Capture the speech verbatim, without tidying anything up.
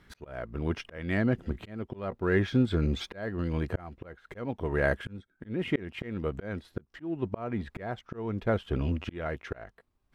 lab in which dynamic mechanical operations and staggeringly complex chemical reactions initiate a chain of events that fuel the body's gastrointestinal G I tract.